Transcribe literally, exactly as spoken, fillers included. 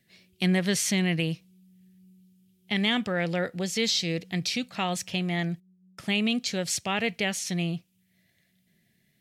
in the vicinity. An Amber Alert was issued and two calls came in claiming to have spotted Destiny.